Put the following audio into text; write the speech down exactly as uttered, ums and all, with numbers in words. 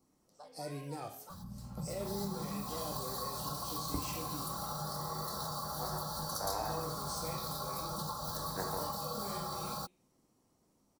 had enough. Every man gathered as much as he should eat. All of the same way, no man